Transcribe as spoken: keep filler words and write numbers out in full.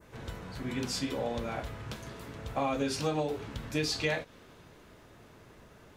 So we can see all of that. Uh, this little diskette